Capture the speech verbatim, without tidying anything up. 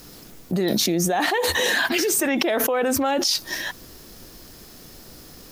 didn't choose that. I just didn't care for it as much.